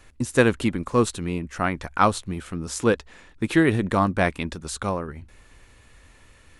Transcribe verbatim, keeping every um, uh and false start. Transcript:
Instead of keeping close to me and trying to oust me from the slit, the curate had gone back into the scullery.